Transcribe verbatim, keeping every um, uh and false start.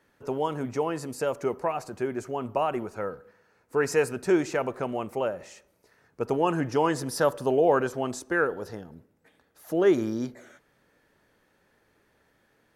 The one who joins himself to a prostitute is one body with her. For he says, the two shall become one flesh. But the one who joins himself to the Lord is one spirit with him. Flee